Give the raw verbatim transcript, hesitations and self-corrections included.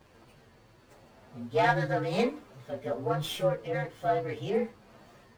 and gather them in. If I've got one short errant fiber here,